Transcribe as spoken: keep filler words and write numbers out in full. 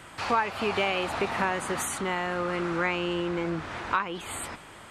quite a few days because of snow and rain and ice.